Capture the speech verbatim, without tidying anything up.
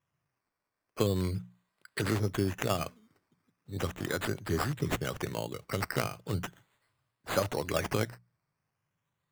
Ähm, es ist natürlich klar, dass die Ärzte, der sieht nichts mehr auf dem Auge, ganz klar. Und sagt auch gleich direkt,